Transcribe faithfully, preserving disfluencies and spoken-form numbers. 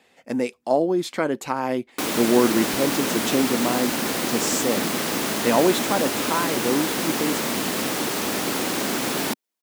And they always try to tie the word repentance or change of mind to sin. They always try to tie those two things